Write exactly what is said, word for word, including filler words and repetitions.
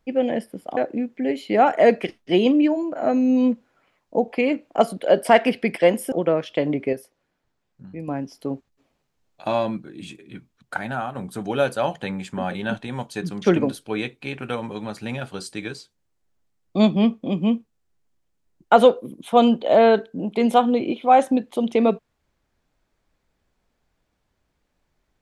Ebene ist das auch üblich, ja. Äh, Gremium, ähm, okay. Also äh, zeitlich begrenzt oder ständiges? Hm. Wie meinst du? Ähm, ich, keine Ahnung, sowohl als auch, denke ich mal. Je nachdem, ob es jetzt um ein Entschuldigung. bestimmtes Projekt geht oder um irgendwas längerfristiges. Mhm, mhm. Also von äh, den Sachen, die ich weiß mit zum Thema